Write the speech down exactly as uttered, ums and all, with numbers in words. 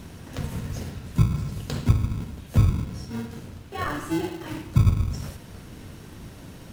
Yeah, see, I